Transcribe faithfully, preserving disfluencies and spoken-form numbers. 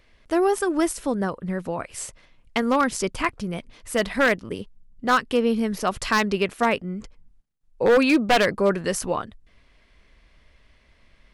There was a wistful note in her voice, and Lawrence, detecting it, said hurriedly, not giving himself time to get frightened, "Oh, you better go to this one."